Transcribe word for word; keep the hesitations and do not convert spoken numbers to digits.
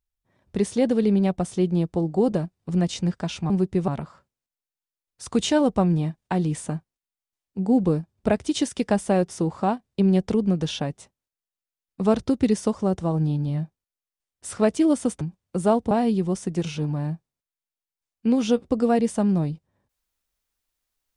Преследовали меня последние полгода в ночных кошмарах, выпиварах. Скучала по мне, Алиса. Губы практически касаются уха, и мне трудно дышать. Во рту пересохло от волнения. Схватила со стола, залпая его содержимое. Ну же, поговори со мной.